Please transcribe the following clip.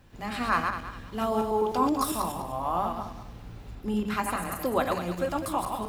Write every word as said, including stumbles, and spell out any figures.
นะคะเราต้องขอมีภาษาสวดเอาไว้เพื่อต้องขอเขา